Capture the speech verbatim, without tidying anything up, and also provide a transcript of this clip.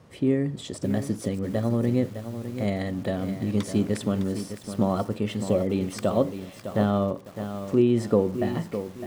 here. It's just a message saying we're downloading it, and um, you can see this one was small applications already installed. Now please go back